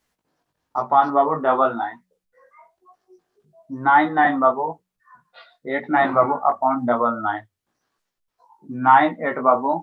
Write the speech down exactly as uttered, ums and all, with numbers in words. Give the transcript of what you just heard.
upon Babu double nine, nine nine Babu eight nine Babu upon double nine, nine eight Babu